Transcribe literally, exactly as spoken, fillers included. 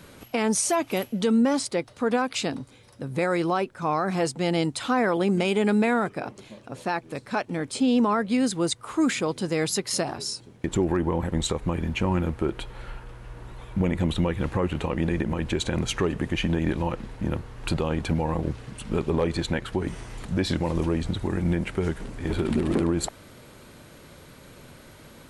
And second, domestic production. The very light car has been entirely made in America, a fact the Kuttner team argues was crucial to their success. It's all very well having stuff made in China, but when it comes to making a prototype, you need it made just down the street because you need it like, you know, today, tomorrow, at the latest next week. This is one of the reasons we're in Lynchburg, is that there, there is